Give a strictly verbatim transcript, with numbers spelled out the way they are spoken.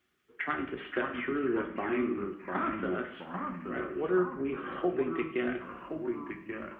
trying to step through the buying process, right? What are we hoping to get? Hoping to get.